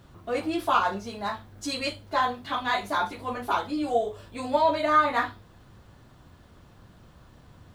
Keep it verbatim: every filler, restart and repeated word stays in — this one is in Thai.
เอ้ยพี่ฝากจริงๆนะชีวิตการทำงานอีกสามสิบคนมันฝากที่อยู่อยู่โง่ไม่ได้นะ